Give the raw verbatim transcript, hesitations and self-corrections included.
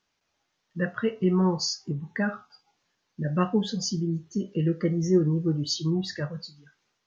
D'après Emmons et Burkhardt, la barosensibilité est localisée au niveau du sinus carotidien.